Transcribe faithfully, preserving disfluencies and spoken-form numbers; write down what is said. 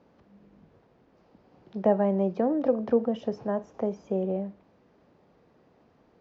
давай найдем друг друга шестнадцатая серия